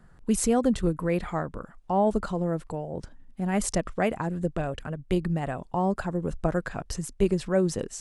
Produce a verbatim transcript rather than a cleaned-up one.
We sailed into a great harbor, all the color of gold, and I stepped right out of the boat on a big meadow, all covered with buttercups as big as roses.